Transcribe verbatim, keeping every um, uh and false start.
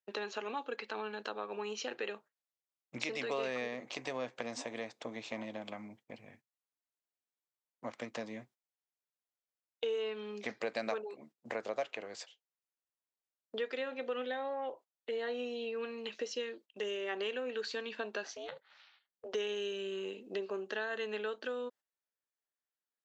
pensarlo más porque estamos en una etapa como inicial, pero... ¿Qué tipo de como... qué tipo de esperanza crees tú que generan las mujeres? ¿O expectativa? Eh, que pretenda bueno, retratar, quiero decir. Yo creo que por un lado eh, hay una especie de anhelo, ilusión y fantasía de, de encontrar en el otro